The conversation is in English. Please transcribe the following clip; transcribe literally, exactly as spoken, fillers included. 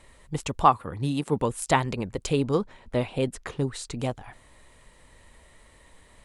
Mister Parker and Eve were both standing at the table, their heads close together.